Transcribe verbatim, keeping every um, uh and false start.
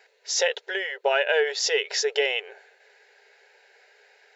Set blue by oh six again.